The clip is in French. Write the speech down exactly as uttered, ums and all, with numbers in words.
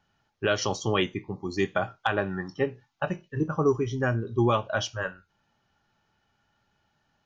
La chanson a été composée par Alan Menken avec les paroles originales d'Howard Ashman.